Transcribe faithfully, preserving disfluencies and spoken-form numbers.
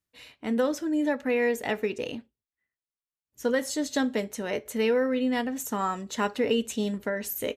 and those who need our prayers every day. So let's just jump into it. Today we're reading out of Psalm chapter eighteen, verse six.